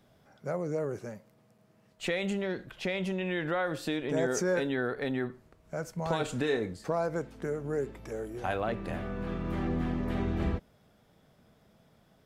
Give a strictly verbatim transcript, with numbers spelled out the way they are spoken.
That was everything. Changing your changing into your driver's suit and your it. and your and your That's my plush digs. Private uh, rig there. Yeah. I like that.